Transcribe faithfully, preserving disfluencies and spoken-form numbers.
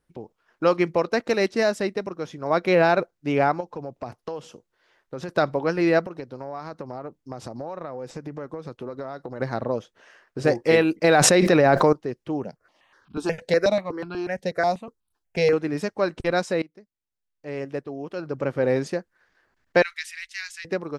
Lo que importa es que le eches aceite porque si no va a quedar, digamos, como pastoso. Entonces tampoco es la idea porque tú no vas a tomar mazamorra o ese tipo de cosas. Tú lo que vas a comer es arroz. Entonces Ok. el, el aceite le da con textura. Entonces, ¿qué te recomiendo yo en este caso? Que utilices cualquier aceite, eh, el de tu gusto, el de tu preferencia, pero que sí le eches aceite porque